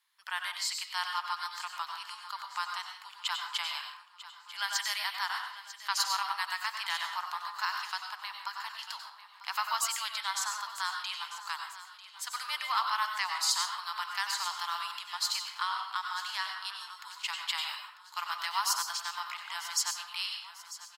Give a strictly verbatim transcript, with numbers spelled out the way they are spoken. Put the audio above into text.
berada di sekitar lapangan terbang Idung, Kabupaten Puncak Jaya. Dilansir dari Antara, Kasuara mengatakan tidak ada korban luka akibat penembakan itu. Evakuasi dua jenazah tetap dilakukan. Sebelumnya dua aparat tewas saat mengamankan sholat tarawih di Masjid Al-Amaliyah Idung, Puncak Jaya. Korban tewas atas nama Bribda Mesar Inde